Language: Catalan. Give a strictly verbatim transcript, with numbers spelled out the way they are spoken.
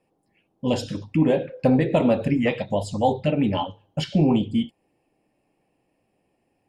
L'estructura també permetria que qualsevol terminal es comuniqui